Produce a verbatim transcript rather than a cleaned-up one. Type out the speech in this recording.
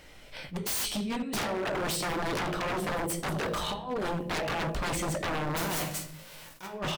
The skews, however, so much in confidence of the calling that God places in our lives. Our